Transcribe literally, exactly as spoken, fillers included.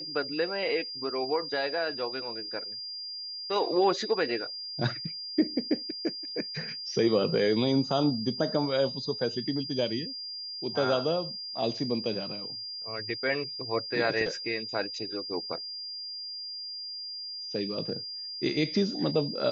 बदले में एक रोबोट जाएगा जॉगिंग वॉगिंग करने, तो वो उसी को भेजेगा। सही बात है। मैं इंसान जितना कम उसको फैसिलिटी मिलती जा रही है उतना हाँ, ज्यादा आलसी बनता जा रहा है वो। और डिपेंड होते जा रहे हैं अच्छा, इसके इन सारी चीजों के ऊपर। सही बात है। ए, एक चीज मतलब